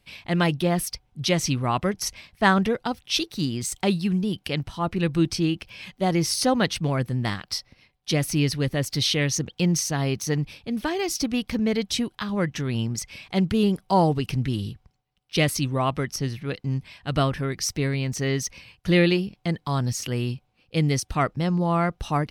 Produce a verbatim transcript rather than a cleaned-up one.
And my guest, Jessie Roberts, founder of Cheekies, a unique and popular boutique that is so much more than that. Jessie is with us to share some insights and invite us to be committed to our dreams and being all we can be. Jessie Roberts has written about her experiences clearly and honestly in this part memoir, part